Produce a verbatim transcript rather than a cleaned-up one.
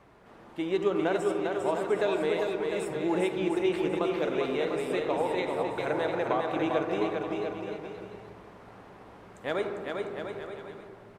कि ये जो नर्स हॉस्पिटल में इस बूढ़े की इतनी खिदमत कर रही है, इससे कहो कि हम घर में अपने बाप की भी करती है, करती है, है भाई, है भाई, है भाई, है भाई।